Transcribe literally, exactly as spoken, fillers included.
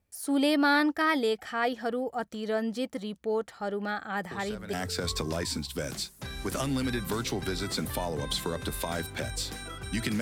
सुलेमानका लेखाइहरू अतिरञ्जित रिपोर्टहरूमा आधारित देखिन्छन्। Access to licensed vets with unlimited virtual visits and follow-ups for up to five pets. You can